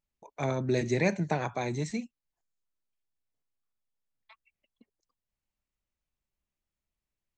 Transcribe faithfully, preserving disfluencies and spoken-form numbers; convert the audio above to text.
Eh, belajarnya tentang apa aja sih?